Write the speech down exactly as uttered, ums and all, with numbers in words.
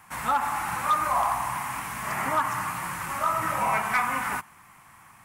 啊！我，我差不多。